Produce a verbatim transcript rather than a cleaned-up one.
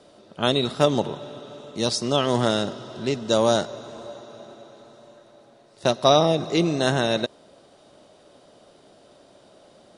عن الخمر يصنعها للدواء، فقال إنها